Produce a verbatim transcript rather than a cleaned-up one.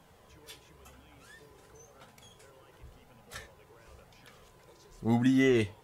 Oublié.